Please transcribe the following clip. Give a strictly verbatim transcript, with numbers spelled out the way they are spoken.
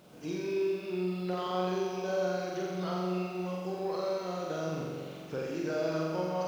إن علينا جمعه وقرآنه فإذا